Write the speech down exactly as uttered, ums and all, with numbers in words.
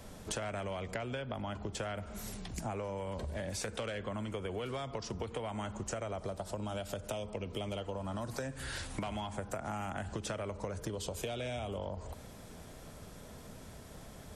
escuchar a los alcaldes, vamos a escuchar a los eh, sectores económicos de Huelva, por supuesto vamos a escuchar a la plataforma de afectados por el plan de la Corona Norte, vamos a, afectar, a escuchar a los colectivos sociales, a los